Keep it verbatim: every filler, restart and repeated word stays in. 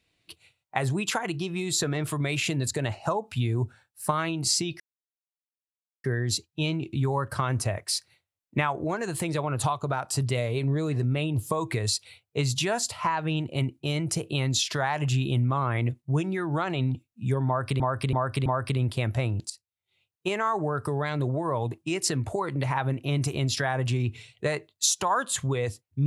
as we try to give you some information that's going to help you find seekers in your context. Now, one of the things I want to talk about today, and really the main focus, is just having an end-to-end strategy in mind when you're running your marketing, marketing, marketing, marketing campaigns. In our work around the world, it's important to have an end-to-end strategy that starts with